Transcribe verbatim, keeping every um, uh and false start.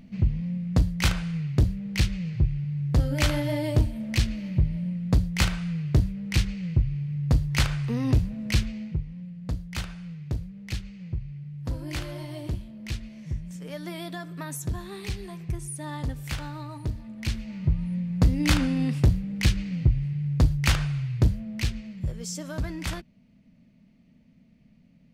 My spine like a xylophone. Mm. Every shiver and touch.